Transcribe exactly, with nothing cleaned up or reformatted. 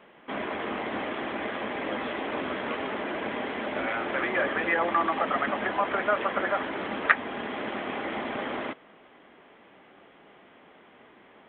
Sevilla, Iberia uno uno cuatro, ¿me confirmo autorizado su aterrizaje?